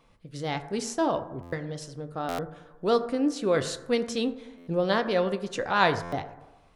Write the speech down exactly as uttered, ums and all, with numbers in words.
Exactly so, returned Missus Micawber. Wilkins, you are squinting and will not be able to get your eyes back.